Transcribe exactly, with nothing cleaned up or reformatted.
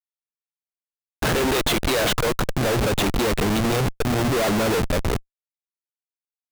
Jende txiki askok, gauza txikiak eginez, mundu alda dezake.